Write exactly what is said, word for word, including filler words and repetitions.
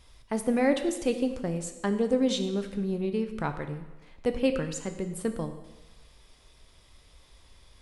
As the marriage was taking place under the regime of community of property, the papers had been simple.